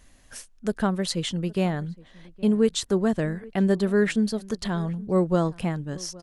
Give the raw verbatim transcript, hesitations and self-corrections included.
The conversation began, in which the weather and the diversions of the town were well canvassed.